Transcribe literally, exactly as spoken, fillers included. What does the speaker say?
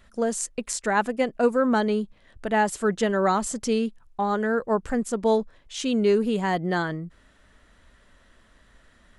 extravagant over money, but as for generosity, honor, or principle, she knew he had none.